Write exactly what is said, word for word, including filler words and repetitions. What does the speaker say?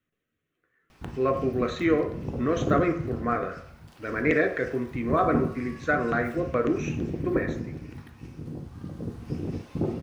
La població no estava informada, de manera que continuaven utilitzant l'aigua per ús domèstic.